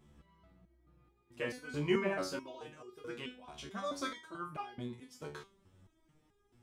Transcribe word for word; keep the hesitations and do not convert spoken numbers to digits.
Okay, so there's a new mana symbol in Oath of the Gatewatch. It kind of looks like a curved diamond. It's the